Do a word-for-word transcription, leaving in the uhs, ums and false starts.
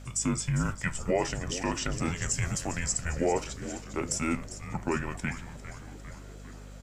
It says here, it gives washing instructions. As you can see, this one needs to be washed. That's it. We're probably going to take